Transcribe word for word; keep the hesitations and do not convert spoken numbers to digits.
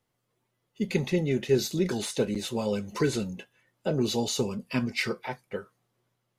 He continued his legal studies while imprisoned and was also an amateur actor.